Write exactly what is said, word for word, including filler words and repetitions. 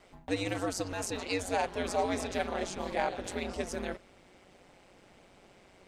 The universal message is that there's always a generational gap between kids and their